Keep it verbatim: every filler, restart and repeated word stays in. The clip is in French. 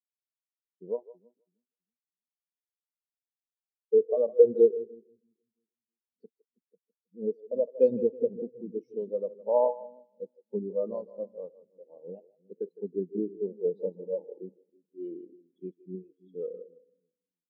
Tu vois? C'est pas la peine de, c'est pas la peine de faire beaucoup de choses à la fois, être polyvalent, ça, ça, ça sert à rien. Peut-être au début, pour savoir où tu es plus,